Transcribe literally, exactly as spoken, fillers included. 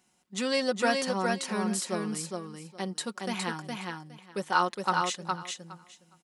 Julie Le Breton turned slowly, slowly and took and the, hand, took the hand without, without unction. unction.